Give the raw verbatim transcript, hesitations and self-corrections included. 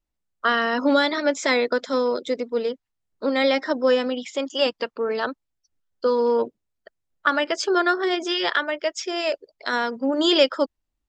আহ হুমায়ুন আহমেদ স্যারের কথাও যদি বলি, ওনার লেখা বই আমি রিসেন্টলি একটা পড়লাম। তো আমার কাছে মনে হয় যে আমার কাছে আহ গুণী লেখক